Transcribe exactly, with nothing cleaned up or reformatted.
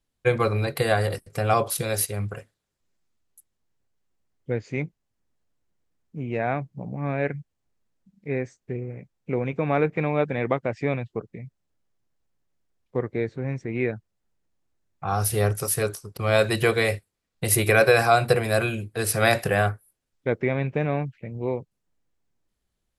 Lo importante es que haya, estén las opciones siempre. Pues sí, y ya, vamos a ver. Este, lo único malo es que no voy a tener vacaciones porque, porque eso es enseguida. Ah, cierto, cierto. Tú me habías dicho que ni siquiera te dejaban terminar el, el semestre, ¿ah? Prácticamente no, tengo,